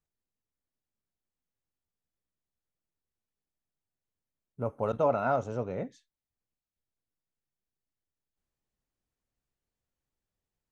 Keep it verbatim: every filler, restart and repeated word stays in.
Los porotos granados, ¿eso qué es?